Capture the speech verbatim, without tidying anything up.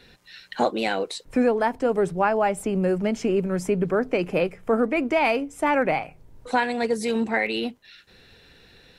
help me out. Through the Leftovers Y Y C movement, she even received a birthday cake for her big day Saturday. Planning like a Zoom party